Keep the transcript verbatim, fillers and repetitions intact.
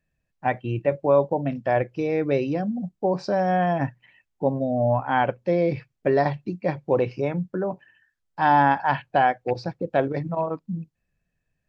Aquí te puedo comentar que veíamos cosas como artes plásticas, por ejemplo, a- hasta cosas que tal vez no